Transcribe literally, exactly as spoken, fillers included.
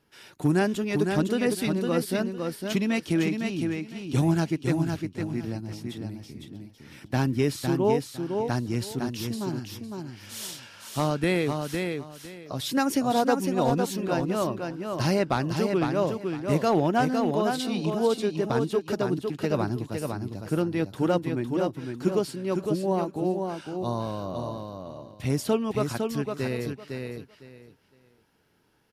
고난 중에도 고난 견뎌낼 수 있는 것은, 것은 주님의 계획이, 주님의 계획이 영원하기 때문에 우리를 향하신 주님의 계획. 난 예수로, 예수로 난 예수로 충만한. 충만한. 아, 네, 아, 네. 어, 신앙생활 하다 보면 어느 순간요, 나의 만족을요, 만족을요 내가 원하는, 내가 원하는 것이 이루어질 때 만족하다고 느낄 때가 많은 것 같습니다. 그런데요, 돌아보면요, 돌아보면요 그것은요, 그것은요 공허하고, 공허하고 어, 어, 배설물과 같을 때, 때